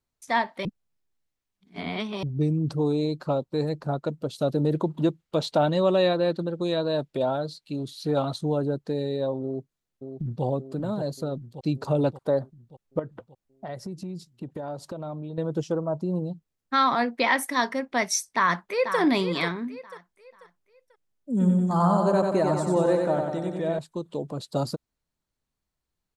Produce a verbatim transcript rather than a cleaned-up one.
जाते हैं। बिन धोए खाते हैं, खाकर पछताते। मेरे को जब पछताने वाला याद आया तो मेरे को याद आया प्याज, कि उससे आंसू आ जाते हैं, या वो बहुत ना ऐसा तीखा लगता है। बट ऐसी चीज कि प्याज का नाम लेने में तो शर्म आती नहीं है। हाँ, और प्याज खाकर पछताते तो नहीं है हम। हम्म, हाँ, अगर आपके आंसू आ रहे हैं काटने में प्याज को तो पछता सकते।